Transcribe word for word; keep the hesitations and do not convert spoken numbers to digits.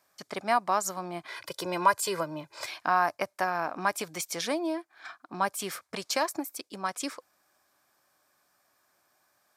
тремя базовыми такими мотивами. Это мотив достижения, мотив причастности и мотив